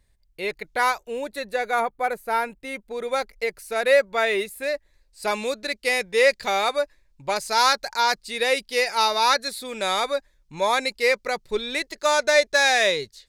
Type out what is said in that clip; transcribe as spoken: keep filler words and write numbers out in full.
एकटा ऊँच जगह पर शान्तिपूर्वक एकसरे बैसि समुद्रकेँ देखब, बसात आ चिड़ैके आवाज सुनब मनकेँ प्रफुल्लित कऽ दैत अछि।